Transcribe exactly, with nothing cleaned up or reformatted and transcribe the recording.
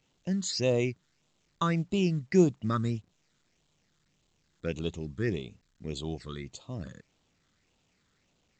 and say, "I'm being good, Mummy." But little Billy was awfully tired.